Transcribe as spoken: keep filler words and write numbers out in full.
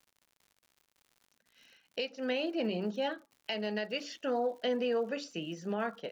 It's made in India and an additional in the overseas market.